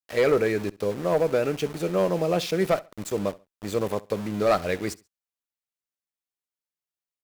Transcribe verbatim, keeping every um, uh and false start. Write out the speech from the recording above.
E allora io ho detto no vabbè non c'è bisogno, no no ma lasciami fare, insomma mi sono fatto abbindolare. Questo